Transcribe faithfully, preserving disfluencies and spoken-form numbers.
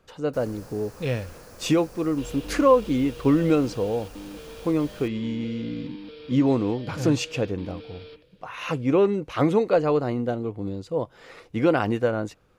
찾아다니고 예. 지역구를 무슨 트럭이 돌면서 홍영표 이, 이원우 낙선시켜야 된다고 막 이런 방송까지 하고 다닌다는 걸 보면서 이건 아니다라는